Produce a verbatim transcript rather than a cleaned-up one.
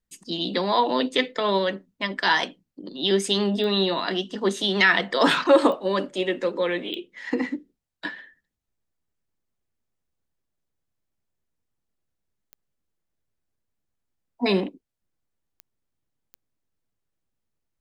スキリドもちょっと、なんか、優先順位を上げてほしいなと思っているところで。はい。